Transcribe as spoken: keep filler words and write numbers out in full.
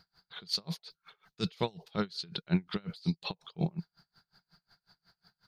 Microsoft, the troll posted and grabbed some popcorn.